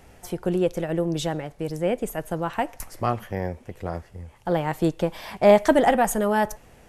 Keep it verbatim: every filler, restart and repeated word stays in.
في كلية العلوم بجامعة بيرزيت. يسعد صباحك. صباح الخير، يعطيك العافية. الله يعافيك. قبل أربع سنوات